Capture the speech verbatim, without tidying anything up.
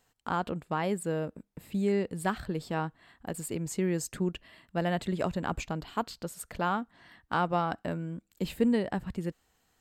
Art und Weise viel sachlicher, als es eben Sirius tut, weil er natürlich auch den Abstand hat, das ist klar, aber ähm, ich finde einfach diese